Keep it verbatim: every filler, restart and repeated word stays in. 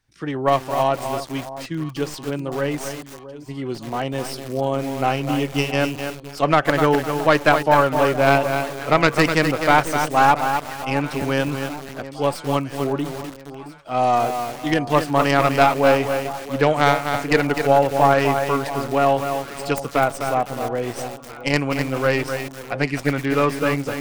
pretty rough odds this week to just win the race. I think he was minus one ninety again. So I'm not going to go quite that far and lay that. But I'm going to take him the fastest lap and to win at plus one forty. Uh, you're getting plus money on him that way. You don't have to get him to qualify first as well. It's just the fastest lap in the race and winning the race. I think he's going to do those things.